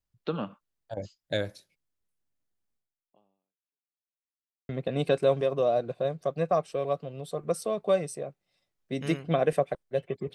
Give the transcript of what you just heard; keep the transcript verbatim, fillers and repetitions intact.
Değil mi? Evet. Evet. الميكانيكا تلاقيهم بياخدوا أقل، فاهم؟ فبنتعب شوية لغاية ما بنوصل، بس هو كويس يعني، بيدّيك إمم. معرفة بحاجات كتير.